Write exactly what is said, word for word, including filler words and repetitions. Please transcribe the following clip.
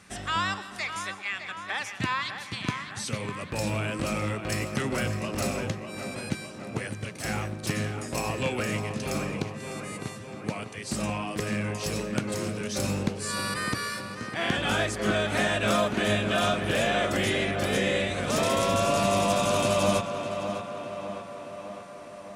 I'll fix it, and the best I can. So the Boilermaker went below, with the captain following in tow. What they saw there chilled them to their souls. An iceberg had opened a very big hole.